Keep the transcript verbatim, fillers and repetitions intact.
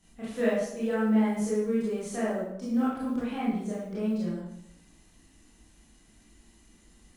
At first the young man so rudely assailed did not comprehend his own danger.